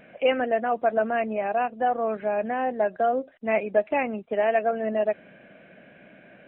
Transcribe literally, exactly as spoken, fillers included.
ئێمە لە ناو پەرلەمانی عێراقدا ڕۆژانە لەگەڵ نائیبەکانی ترا لەگەڵ نوێنەرەکان